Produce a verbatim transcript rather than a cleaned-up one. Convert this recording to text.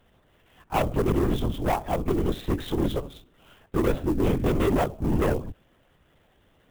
I'll give you the reasons why. I'll give you the six reasons. The rest of the day, they may not know.